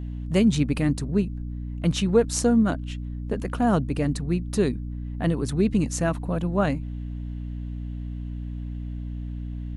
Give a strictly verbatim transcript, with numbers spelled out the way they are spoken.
Then she began to weep, and she wept so much that the cloud began to weep too, and it was weeping itself quite a way.